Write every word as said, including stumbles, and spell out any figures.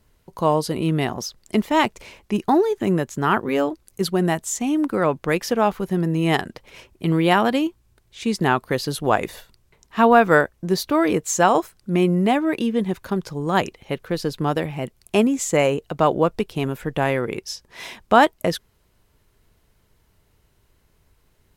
calls, and emails. In fact, the only thing that's not real is when that same girl breaks it off with him in the end. In reality, she's now Chris's wife. However, the story itself may never even have come to light had Chris's mother had any say about what became of her diaries. But as